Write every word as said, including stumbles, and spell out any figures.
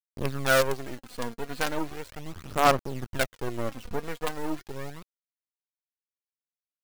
Dat was een, uh, was een interessante. Er zijn overigens genoeg vergaderd om de plek van uh, de sportlers dan weer over te nemen.